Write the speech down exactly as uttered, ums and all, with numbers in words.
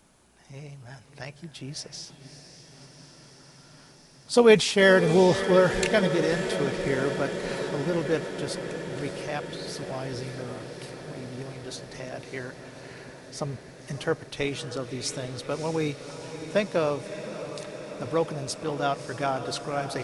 Amen. Thank you, Jesus. So we had shared, and we'll, we're going to get into it here, but a little bit just recapitalizing or reviewing just a tad here, some interpretations of these things. But when we think of the broken and spilled out for God describes a